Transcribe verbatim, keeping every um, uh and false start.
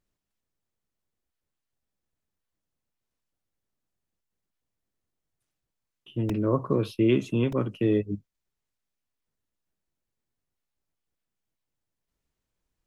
Qué loco, sí, sí, porque